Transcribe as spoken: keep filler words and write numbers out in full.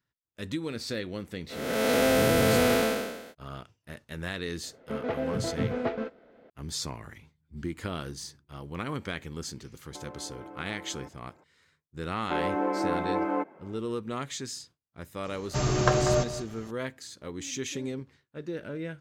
I do want to say one thing to you guys, uh, and that is, uh, I want to say I'm sorry, because uh, when I went back and listened to the first episode, I actually thought that I sounded a little obnoxious. I thought I was a little dismissive of Rex. I was shushing him. I did. Oh, yeah,